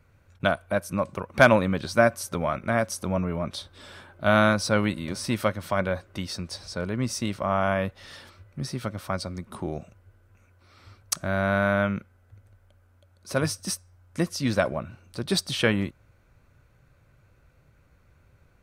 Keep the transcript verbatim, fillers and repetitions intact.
No, that's not the panel images. That's the one. That's the one we want. Uh, so we, you'll see if I can find a decent. So let me see if I let me see if I can find something cool. Um, so let's just let's use that one. So just to show you.